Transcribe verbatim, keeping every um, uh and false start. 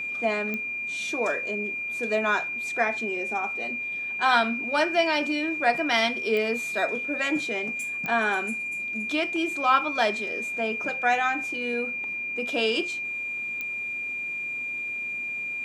them short, and so they're not scratching you as often. Um, one thing I do recommend is start with prevention. Um, get these lava ledges. They clip right onto the cage.